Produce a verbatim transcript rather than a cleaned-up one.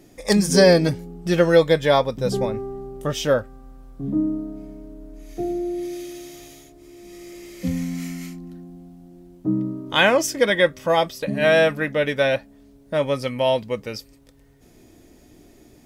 And Zen did a real good job with this one, for sure. I also gotta give props to everybody that, that was involved with this